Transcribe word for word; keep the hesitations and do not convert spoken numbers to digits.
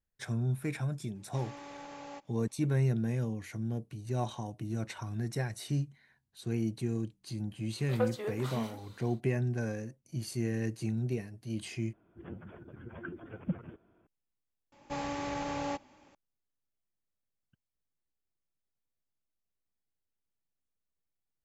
程非常紧凑，我基本也没有什么比较好、比较长的假期，所以就仅局限于我觉北岛周边的一些景点地区。